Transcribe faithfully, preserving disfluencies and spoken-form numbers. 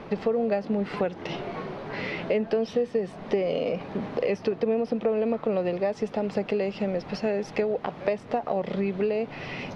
Si fuera un gas muy fuerte. Entonces, este, estu tuvimos un problema con lo del gas y estamos aquí, le dije a mi esposa, es que apesta horrible.